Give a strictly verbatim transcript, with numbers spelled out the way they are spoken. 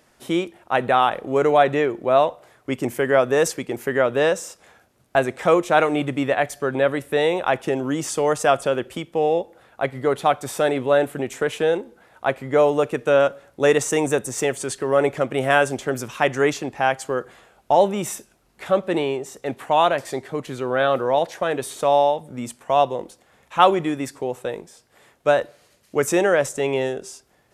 heat, I die. What do I do? Well, we can figure out this, we can figure out this. As a coach, I don't need to be the expert in everything. I can resource out to other people. I could go talk to Sunny Blend for nutrition. I could go look at the latest things that the San Francisco Running Company has in terms of hydration packs, where all these companies and products and coaches around are all trying to solve these problems, how we do these cool things. But what's interesting is